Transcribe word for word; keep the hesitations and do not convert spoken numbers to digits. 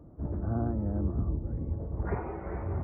I am hungry.